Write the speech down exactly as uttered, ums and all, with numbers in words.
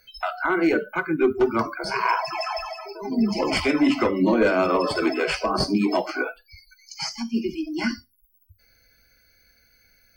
Atari hat packende Programmkassetten. Und ständig kommen neue heraus, damit der Spaß nie aufhört. Das kann wir gewinnen, ja?